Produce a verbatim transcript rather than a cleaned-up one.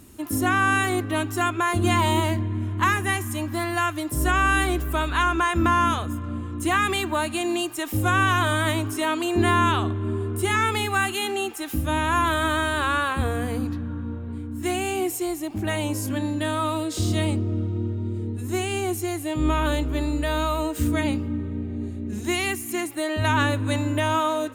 Inside, on top my head, as I sing the love inside from out my mouth. Tell me what you need to find. Tell me now. Tell me what you need to find. This is a place with no shame. This is a mind with no frame. This is the life with no